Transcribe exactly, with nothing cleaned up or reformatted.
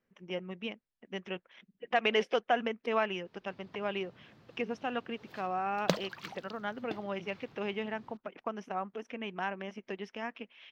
entendían muy bien. Dentro del- también es totalmente válido, totalmente válido. Porque eso hasta lo criticaba eh, Cristiano Ronaldo, porque como decían que todos ellos eran compañeros, cuando estaban pues que Neymar, Messi, todos ellos que, ah, que